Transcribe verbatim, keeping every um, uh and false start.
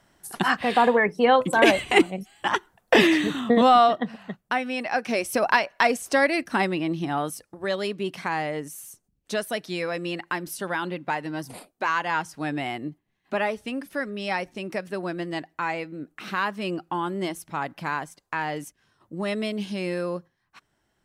Fuck, I got to wear heels. All right, fine. Well, I mean, okay. So I, I started climbing in heels really because just like you, I mean, I'm surrounded by the most badass women. But I think for me, I think of the women that I'm having on this podcast as women who